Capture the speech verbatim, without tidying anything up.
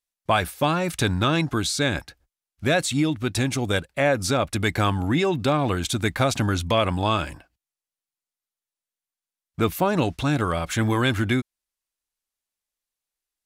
by five to nine percent. That's yield potential that adds up to become real dollars to the customer's bottom line. The final planter option we're introducing